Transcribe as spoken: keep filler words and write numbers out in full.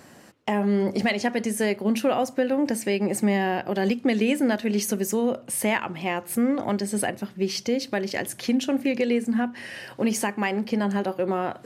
Ähm, ich meine, ich habe ja diese Grundschulausbildung, deswegen ist mir oder liegt mir Lesen natürlich sowieso sehr am Herzen und es ist einfach wichtig, weil ich als Kind schon viel gelesen habe und ich sage meinen Kindern halt auch immer,